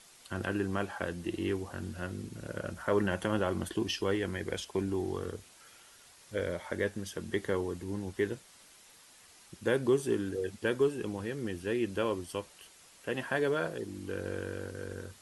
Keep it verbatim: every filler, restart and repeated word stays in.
هنقلل ملح قد ايه، وهنحاول نعتمد على المسلوق شوية، ما يبقاش كله حاجات مسبكة ودهون وكده. ده جزء ده جزء مهم زي الدواء بالظبط. تاني حاجة بقى